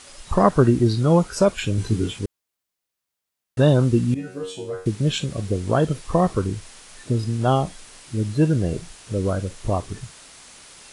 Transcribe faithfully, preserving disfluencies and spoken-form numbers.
Property is no exception to this rule. Then the universal recognition of the right of property does not legitimate the right of property.